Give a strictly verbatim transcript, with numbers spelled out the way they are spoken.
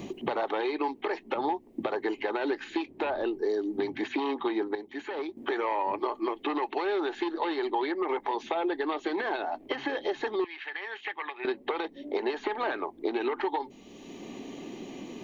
para pedir un préstamo para que el canal exista el, el veinticinco y el veintiséis, pero no, no, tú no puedes decir, oye, el gobierno es responsable que no hace nada. Ese, esa es mi diferencia con los directores en ese plano. En el otro